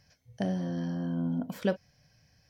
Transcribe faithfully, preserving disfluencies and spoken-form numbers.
Uh, afgelopen